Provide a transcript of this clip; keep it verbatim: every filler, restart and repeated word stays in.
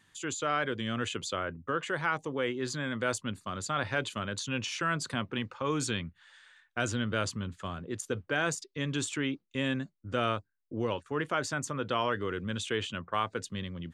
investor side or the ownership side. Berkshire Hathaway isn't an investment fund. It's not a hedge fund. It's an insurance company posing as an investment fund. It's the best industry in the world. forty-five cents on the dollar go to administration and profits, meaning when you